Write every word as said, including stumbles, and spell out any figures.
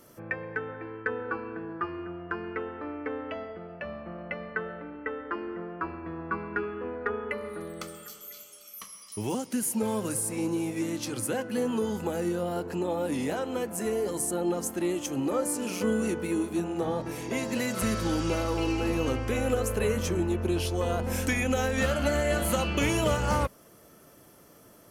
Вот и снова синий вечер заглянул в мое окно. Я надеялся на встречу, но сижу и пью вино. И глядит луна уныло, ты навстречу не пришла. Ты, наверное, забыла о...